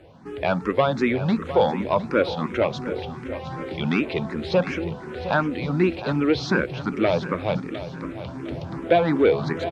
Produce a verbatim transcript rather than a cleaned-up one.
and provides a unique form of personal transport, unique in conception and unique in the research that lies behind it. Barry Wills